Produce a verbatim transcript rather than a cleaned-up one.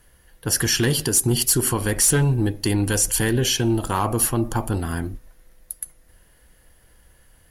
Das Geschlecht ist nicht zu verwechseln mit den Westfälischen Rabe von Pappenheim.